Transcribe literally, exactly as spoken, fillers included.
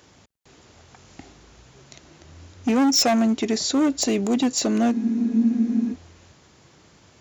И он сам интересуется и будет со мной